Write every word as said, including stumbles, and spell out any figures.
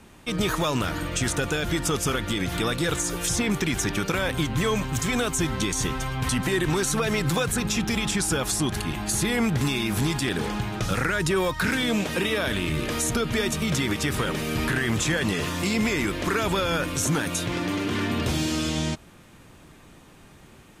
В средних волнах частота пятьсот сорок девять килогерц в семь тридцать утра и днем в двенадцать десять. Теперь мы с вами двадцать четыре часа в сутки, семь дней в неделю. Радио Крым Реалии сто пять и девять эф эм. Крымчане имеют право знать.